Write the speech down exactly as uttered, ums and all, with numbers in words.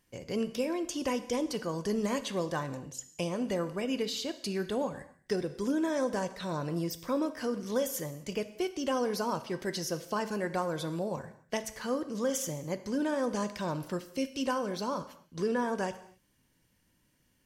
and guaranteed identical to natural diamonds, and they're ready to ship to your door. Go to Blue Nile dot com and use promo code LISTEN to get fifty dollars off your purchase of five hundred dollars or more. That's code LISTEN at Blue Nile dot com for fifty dollars off. Blue Nile dot com